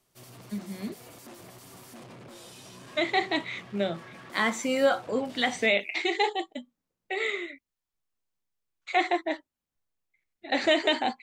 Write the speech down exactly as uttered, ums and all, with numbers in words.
Ujú. No, ha sido un placer.